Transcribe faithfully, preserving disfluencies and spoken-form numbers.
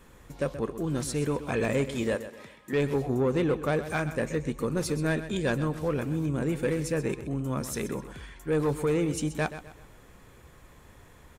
por uno a cero a La Equidad. Luego jugó de local ante Atlético Nacional y ganó por la mínima diferencia de uno a cero. Luego fue de visita